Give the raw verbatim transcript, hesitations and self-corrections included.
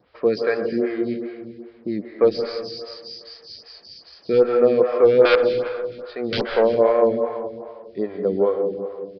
First entry, he first Singapore in the world.